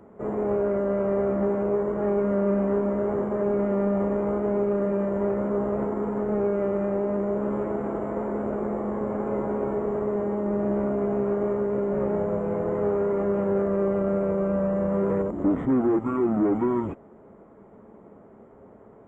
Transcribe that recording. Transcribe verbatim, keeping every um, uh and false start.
José Daniel Valencia.